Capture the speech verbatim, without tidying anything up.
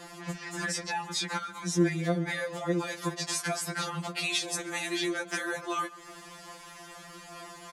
There's a town in Chicago's mayor, Mayor Lori Lightfoot, to discuss the complications of managing the third large